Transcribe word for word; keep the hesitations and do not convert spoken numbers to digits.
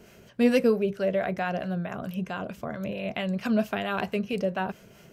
maybe like a week later, I got it in the mail and he got it for me. And come to find out, I think he did that